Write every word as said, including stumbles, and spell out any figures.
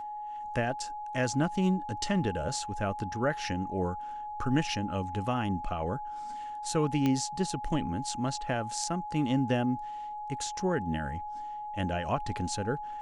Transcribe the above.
that, as nothing attended us without the direction or permission of divine power, so these disappointments must have something in them extraordinary, and I ought to consider